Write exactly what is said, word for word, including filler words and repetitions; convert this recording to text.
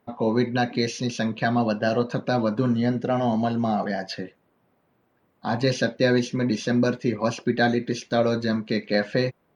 કોવિડના કેસની સંખ્યામાં વધારો થતાં વધુ નિયંત્રણો અમલમાં આવ્યા છે. આજે સત્યાવીસમી ડિસેમ્બરથી હોસ્પિટાલિટી સ્થળો જેમ કે કેફે,